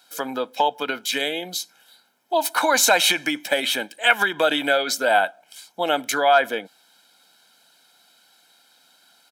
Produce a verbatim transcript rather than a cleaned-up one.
from the pulpit of James? Well, of course I should be patient. Everybody knows that when I'm driving.